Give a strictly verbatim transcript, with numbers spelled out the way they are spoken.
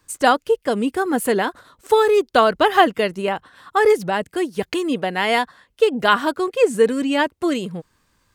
Stock کی کمی کا مسئلہ فوری طور پر حل کر دیا اور اس بات کو یقینی بنایا کہ گاہکوں کی ضروریات پوری ہوں۔